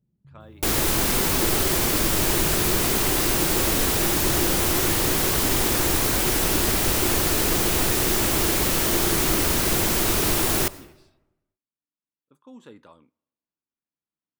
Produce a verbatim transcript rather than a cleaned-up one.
Kai. Of course they don't.